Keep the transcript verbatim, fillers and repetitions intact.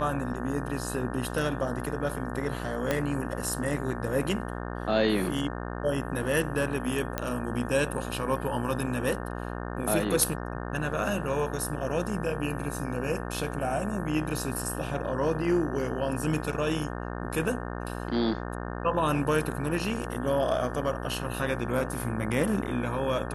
طبعا اللي بيدرس بيشتغل بعد كده بقى في الإنتاج الحيواني والأسماك والدواجن. ايوه في شوية نبات ده اللي بيبقى مبيدات وحشرات وأمراض النبات. وفي ايوه القسم أنا بقى اللي هو قسم أراضي، ده بيدرس النبات بشكل عام وبيدرس استصلاح الأراضي و- وأنظمة الري وكده. امم طبعا بايوتكنولوجي اللي هو يعتبر أشهر حاجة دلوقتي في المجال، اللي هو